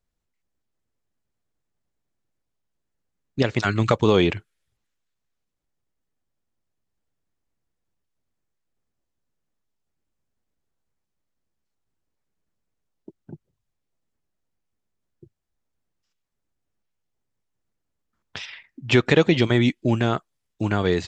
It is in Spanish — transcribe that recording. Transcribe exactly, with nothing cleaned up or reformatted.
Y al final nunca pudo ir. Yo creo que yo me vi una, una vez